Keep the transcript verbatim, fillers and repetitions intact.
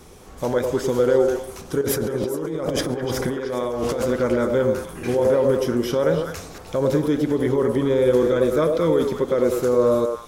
Am mai spus-o mereu, trebuie să dăm goluri. Atunci când vom scrie la ocaziile care le avem, vom avea meciuri ușoare. Am întâlnit o echipă Bihor bine organizată, o echipă care să